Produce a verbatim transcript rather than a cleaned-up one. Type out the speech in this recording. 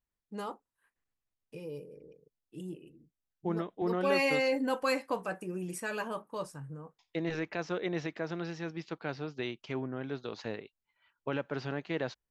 ¿no? Eh, y no, Uno, no uno de los dos. puedes, no puedes compatibilizar las dos cosas, ¿no? En ese caso, en ese caso, no sé si has visto casos de que uno de los dos cede. O la persona que era